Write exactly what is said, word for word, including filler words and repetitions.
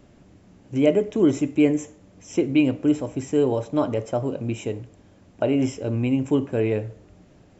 the other two recipients said being a police officer was not their childhood ambition but it is a meaningful career